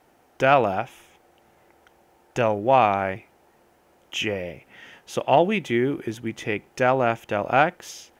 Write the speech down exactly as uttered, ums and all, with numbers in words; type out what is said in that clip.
del f, del y, j. So all we do is we take del f del x,